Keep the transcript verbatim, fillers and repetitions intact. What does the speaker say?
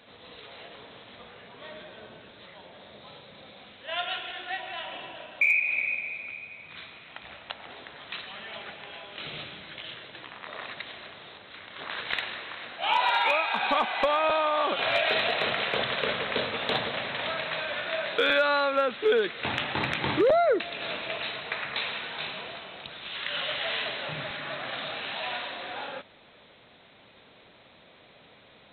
Jävla snyggt! Woo!